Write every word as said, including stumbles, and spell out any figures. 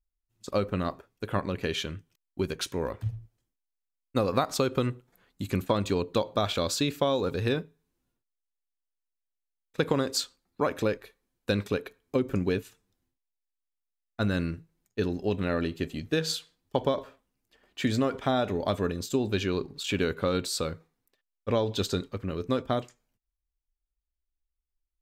Let's open up the current location with Explorer. Now that that's open, you can find your .bashrc file over here. Click on it, right click, then click Open With, and then it'll ordinarily give you this pop-up. Choose Notepad, or I've already installed Visual Studio Code, so but I'll just open it with Notepad.